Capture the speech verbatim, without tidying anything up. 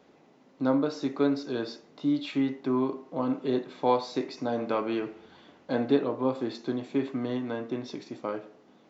Number sequence IS T three two one eight four six nine W and Date of birth IS twenty Fifth May nineteen sixty five